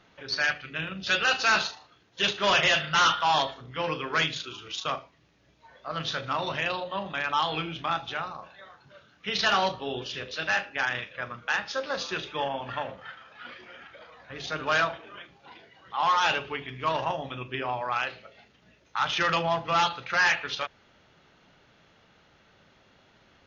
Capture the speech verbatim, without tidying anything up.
this afternoon. Said, let's us just go ahead and knock off and go to the races or something. Others said, no, hell no, man, I'll lose my job. He said, oh, bullshit. Said, that guy ain't coming back. Said, let's just go on home. He said, well, all right, if we can go home, it'll be all right. But I sure don't want to go out the track or something.